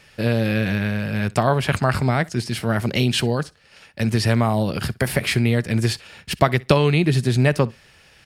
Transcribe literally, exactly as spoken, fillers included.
uh, tarwe, zeg maar, gemaakt. Dus het is maar van één soort. En het is helemaal geperfectioneerd. En het is spaghettoni, dus het is net wat